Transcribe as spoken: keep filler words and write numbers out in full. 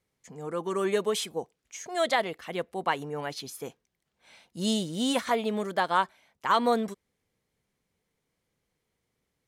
충효록을 올려보시고 충효자를 가려 뽑아 임용하실세. 이 이 한림으로다가 남원 부...